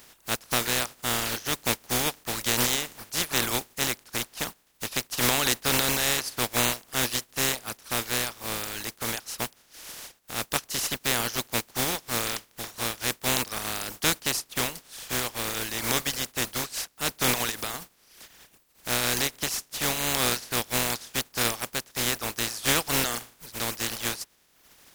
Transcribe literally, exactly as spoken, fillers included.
à travers un jeu concours pour gagner dix vélos électriques. Effectivement, les Tononnais seront invités à travers euh, les commerçants à participer à un jeu concours euh, pour répondre à deux questions sur euh, les mobilités douces à Thonon-les-Bains. Euh, les questions euh, seront ensuite euh, rapatriées dans des urnes, dans des lieux